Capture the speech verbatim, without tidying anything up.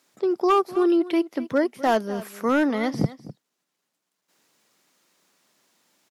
Then gloves when you take the bricks out of the furnace.